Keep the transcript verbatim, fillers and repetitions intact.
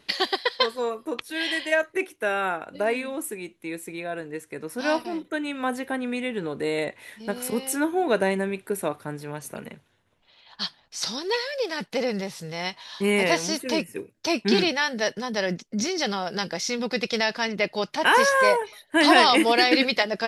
そうそう、途中で出会ってきた大うん。王杉っていう杉があるんですけど、それは本はい。当に間近に見れるので、へなんかそっちえ。の方がダイナミックさは感じましたね。あ、そんな風になってるんですね。ええ、面私、て、白いですよ。てっうん。きりなんだ、なんだろう、神社のなんか神木的な感じでこうタッあチしてあ、はいパはい。ワーをもらえるみたいな感